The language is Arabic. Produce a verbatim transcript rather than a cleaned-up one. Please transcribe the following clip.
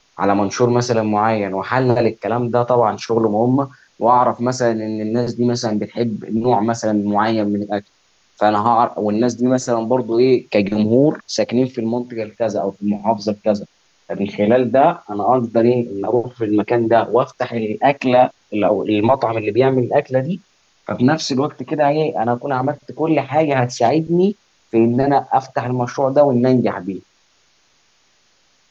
على منشور مثلا معين واحلل الكلام ده، طبعا شغلهم هم، واعرف مثلا ان الناس دي مثلا بتحب نوع مثلا معين من الاكل، فانا هعرف، والناس دي مثلا برضو ايه كجمهور ساكنين في المنطقه الكذا او في المحافظه الكذا، فمن خلال ده انا اقدر ايه ان اروح في المكان ده وافتح الاكله او المطعم اللي بيعمل الاكله دي. ففي نفس الوقت كده ايه انا اكون عملت كل حاجه هتساعدني في ان انا افتح المشروع ده وان انجح بيه.